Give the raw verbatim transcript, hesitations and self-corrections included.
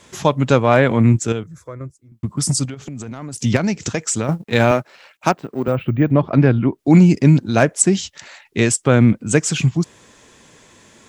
sofort mit dabei und äh, wir freuen uns, ihn begrüßen zu dürfen. Sein Name ist Yannick Drechsler. Er hat oder studiert noch an der Uni in Leipzig. Er ist beim Sächsischen Fußball